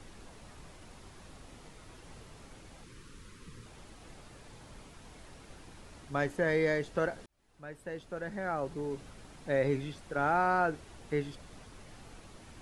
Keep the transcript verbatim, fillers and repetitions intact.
Mas isso aí é a história. Mas isso é a história real do. É registrado. Regis,